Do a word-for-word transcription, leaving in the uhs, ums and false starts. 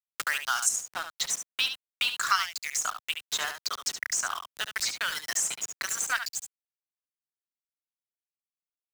bring us uh, just be, be kind to yourself, be gentle to yourself, particularly this season, because it's not just